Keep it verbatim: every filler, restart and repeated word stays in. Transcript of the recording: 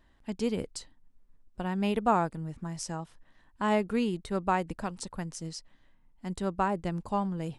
I did it, but I made a bargain with myself. I agreed to abide the consequences, and to abide them calmly.